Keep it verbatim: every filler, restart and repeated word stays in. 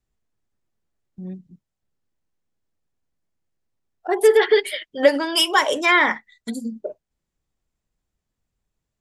Ừ. Ôi, thôi, thôi, đừng có nghĩ vậy nha.